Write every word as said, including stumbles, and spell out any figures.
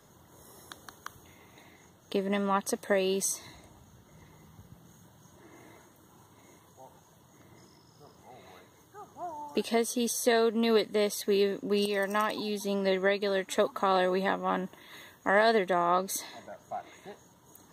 giving him lots of praise. Because he's so new at this, we we are not using the regular choke collar we have on our other dogs.